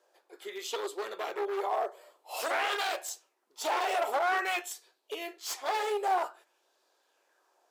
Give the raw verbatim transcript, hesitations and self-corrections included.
Can you show us where in the Bible we are? Hornets! Giant hornets in China!